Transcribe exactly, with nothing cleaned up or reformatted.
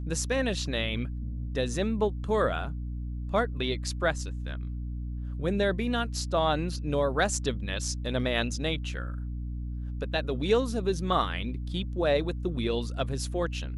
The Spanish name Desenvoltura partly expresseth them, when there be not stawns nor restiveness in a man's nature, but that the wheels of his mind keep way with the wheels of his fortune.